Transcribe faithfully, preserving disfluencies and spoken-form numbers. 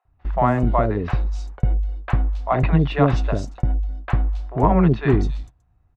find by this. I can adjust it. What I want to do